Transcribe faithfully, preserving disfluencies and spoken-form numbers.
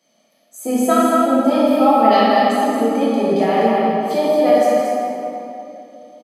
Ces cinq comtés forment la principauté de Galles, fief persan.